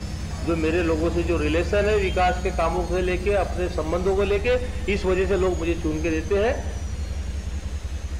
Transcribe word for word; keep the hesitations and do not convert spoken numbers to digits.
जो मेरे लोगों से जो रिलेशन है विकास के कामों को लेके, अपने संबंधों को लेके, इस वजह से लोग मुझे चुन के देते हैं।